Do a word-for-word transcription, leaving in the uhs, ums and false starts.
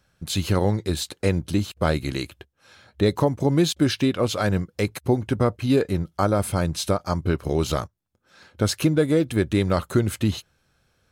Sicherung ist endlich beigelegt. Der Kompromiss besteht aus einem Eckpunktepapier in allerfeinster Ampelprosa. Das Kindergeld wird demnach künftig